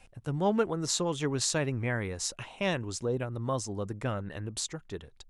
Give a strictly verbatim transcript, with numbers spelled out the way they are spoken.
At the moment when the soldier was sighting Marius, a hand was laid on the muzzle of the gun and obstructed it.